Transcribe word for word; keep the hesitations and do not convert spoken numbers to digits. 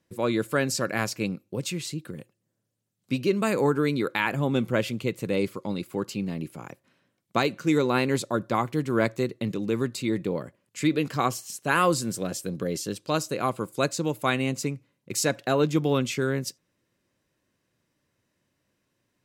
if all your friends start asking, what's your secret? Begin by ordering your at-home impression kit today for only fourteen ninety-five. Bite Clear aligners are doctor-directed and delivered to your door. Treatment costs thousands less than braces, plus they offer flexible financing, accept eligible insurance,